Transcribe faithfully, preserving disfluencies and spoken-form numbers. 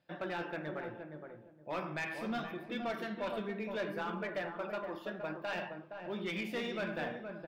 Temple याद करने पड़ेंगे और मैक्सिमम फिफ्टी परसेंट पॉसिबिलिटी जो एग्जाम में टेम्पल का क्वेश्चन बनता है वो यही से ही बनता है।